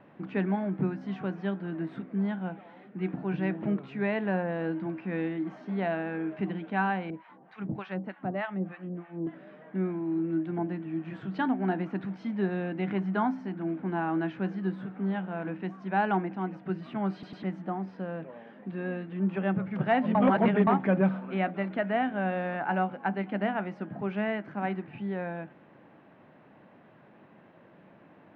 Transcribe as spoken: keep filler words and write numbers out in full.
Actuellement, on peut aussi choisir de, de soutenir des projets ponctuels. Euh, donc euh, ici, euh, Federica et tout le projet Tête Palerme est venu nous, nous, nous demander du, du soutien. Donc on avait cet outil de, des résidences et donc on a, on a choisi de soutenir le festival en mettant à disposition aussi une résidence euh, d'une durée un peu plus brève, du mois Abdelkader. Et Abdelkader, euh, alors Abdelkader avait ce projet, travaille depuis... Euh,